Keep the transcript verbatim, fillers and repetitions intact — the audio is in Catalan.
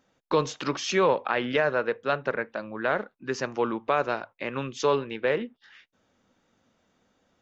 Construcció aïllada de planta rectangular desenvolupada en un sol nivell,